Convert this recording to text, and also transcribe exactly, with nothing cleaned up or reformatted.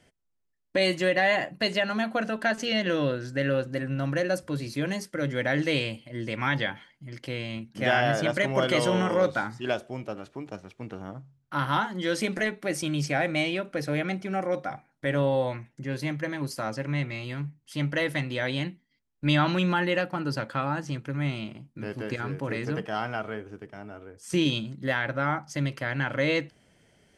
Pues yo era, pues ya no me acuerdo casi de los, de los, del nombre de las posiciones, pero yo era el de, el de malla, el que, que dan Ya, eras siempre como de porque eso no los... Sí, rota. las puntas, las puntas, las puntas, ¿ah? Ajá, yo siempre pues iniciaba de medio, pues obviamente uno rota, pero yo siempre me gustaba hacerme de medio, siempre defendía bien. Me iba muy mal era cuando sacaba, siempre me, me Te- te- puteaban se, por se- se te eso. quedaba en la red, se te quedaba en la red. Sí, la verdad se me quedaba en la red.